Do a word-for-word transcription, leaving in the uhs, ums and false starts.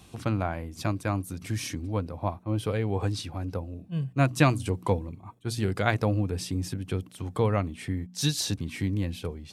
部分来像这样子去询问的话，他们说哎、欸，我很喜欢动物，嗯，那这样子就够了嘛？就是有一个爱动物的心，是不是就足够让你去支持你去念兽医？